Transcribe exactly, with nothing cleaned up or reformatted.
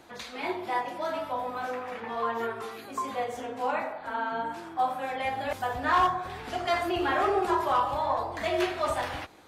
Dati po, di po ako marunong gumawa ng incidents report, uh, offer letter. But now, look at me, marunong na po ako. Thank you po sa